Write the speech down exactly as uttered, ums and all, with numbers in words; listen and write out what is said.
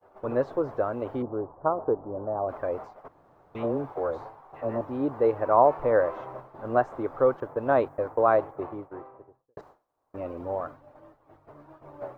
When this was done, the Hebrews conquered the Amalekites, being for it, and indeed they had all perished, unless the approach of the night had obliged the Hebrews to desist any more.